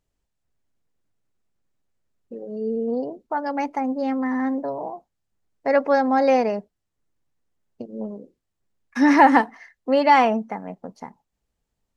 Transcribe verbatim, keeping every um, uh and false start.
Sí, cuando me están llamando, pero podemos leer esto. Sí. Mira esta, me escucha.